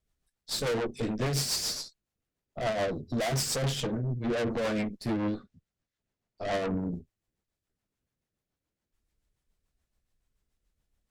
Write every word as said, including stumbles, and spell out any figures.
So in this uh, last session, we are going to um,